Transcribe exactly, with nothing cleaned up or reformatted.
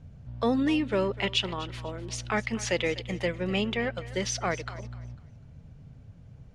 Only row echelon forms are considered in the remainder of this article.